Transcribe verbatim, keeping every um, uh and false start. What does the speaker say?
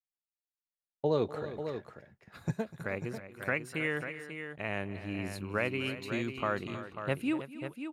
Hello, Craig. Hello, Craig. Craig is Craig's here, Craig's here, and he's and ready, he's to, ready party. to party. Have you have you